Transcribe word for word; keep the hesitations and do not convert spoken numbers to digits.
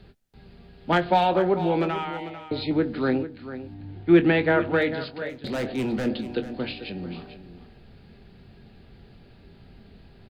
My father would womanize, he would drink, he would make outrageous claims like he invented the question mark.